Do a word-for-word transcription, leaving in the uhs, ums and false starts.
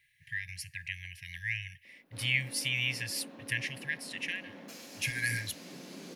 problems that they're dealing with on their own. Do you see these as potential threats to China? China has